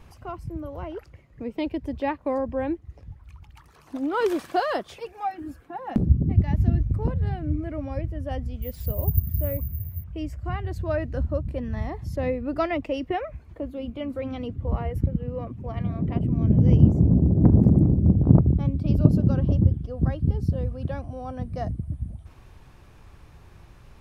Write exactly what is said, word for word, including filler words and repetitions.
It's casting the lake. We think it's a jack or a bream. Moses perch! Big Moses perch. Hey guys, so we caught um, little Moses as you just saw. So he's kind of swallowed the hook in there. So we're going to keep him because we didn't bring any pliers because we weren't planning on catching one of these. And he's also got a heap of gill rakers, so we don't want to get